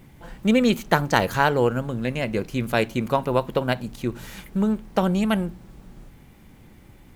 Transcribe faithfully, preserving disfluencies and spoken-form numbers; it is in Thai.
นี่ไม่มีตังค์จ่ายค่ารถนะมึงแล้วเนี่ยเดี๋ยวทีมไฟทีมกล้องไปว่ากูต้องนัดอีกคิวมึงตอนนี้มัน